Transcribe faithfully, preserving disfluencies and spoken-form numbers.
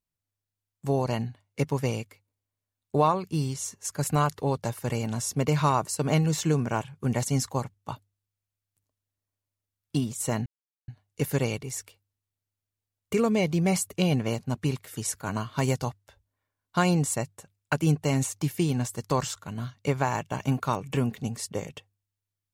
Våren är på väg och all is ska snart återförenas med det hav som ännu slumrar under sin skorpa. Isen är förrädisk. Till och med de mest envetna pilkfiskarna har gett upp, har insett att inte ens de finaste torskarna är värda en kall drunkningsdöd.